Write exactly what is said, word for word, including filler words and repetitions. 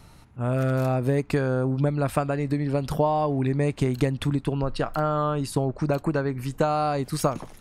Euh, avec euh, ou même la fin d'année deux mille vingt-trois où les mecs ils gagnent tous les tournois tier un, ils sont au coude à coude avec Vita et tout ça quoi.